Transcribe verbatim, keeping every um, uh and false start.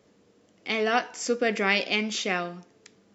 Alcott Superdry and Shell